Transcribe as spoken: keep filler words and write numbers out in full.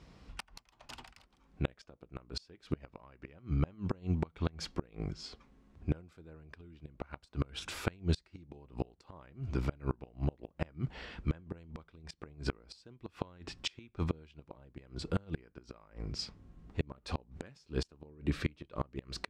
Next up at number six, we have I B M membrane buckling springs. Known for their inclusion in perhaps the most famous keyboard of all time, the venerable Model M, membrane buckling springs are a simplified, cheaper version of I B M's earlier designs. In my top best list, I've already featured I B M's